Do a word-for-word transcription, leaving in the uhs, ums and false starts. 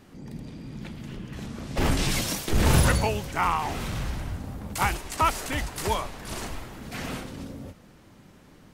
Triple down! Fantastic work!